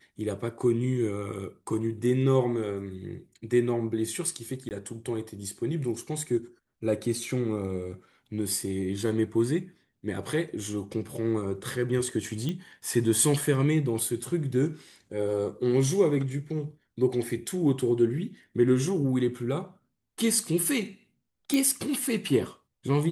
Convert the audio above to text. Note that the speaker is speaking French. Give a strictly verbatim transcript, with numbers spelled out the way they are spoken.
Il n'a pas connu, euh, connu d'énormes euh, d'énormes blessures, ce qui fait qu'il a tout le temps été disponible. Donc je pense que la question euh, ne s'est jamais posée. Mais après, je comprends euh, très bien ce que tu dis, c'est de s'enfermer dans ce truc de euh, on joue avec Dupont, donc on fait tout autour de lui, mais le jour où il est plus là, qu'est-ce qu'on fait? Qu'est-ce qu'on fait, Pierre? J'ai envie